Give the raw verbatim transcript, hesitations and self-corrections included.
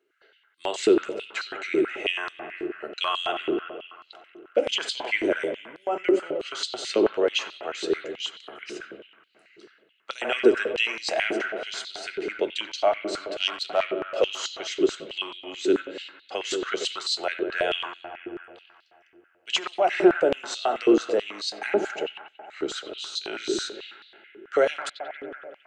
Also the turkey in ham are gone. But I just hope you had a wonderful Christmas celebration of our Savior's birth. But I know that the days after Christmas that people do talk sometimes about post-Christmas blues and post-Christmas letdown. But you know what happens on those days after Christmas is perhaps